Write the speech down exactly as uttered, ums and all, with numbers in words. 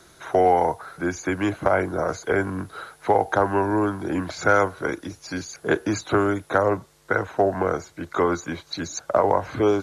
for the semi-finals. And for Cameroon himself, it is a historical performance because it is our first